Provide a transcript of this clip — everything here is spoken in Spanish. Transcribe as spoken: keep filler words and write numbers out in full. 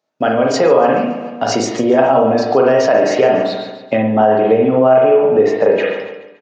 Manuel Seoane asistía a una escuela de salesianos en el madrileño barrio de Estrecho.